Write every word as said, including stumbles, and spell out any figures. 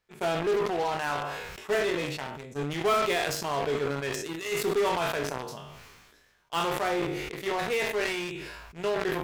confirmed Liverpool are now Premier League champions, and you won't get a smile bigger than this. It, this will be on my face the whole time. I'm afraid if you are here for any non-Liverpool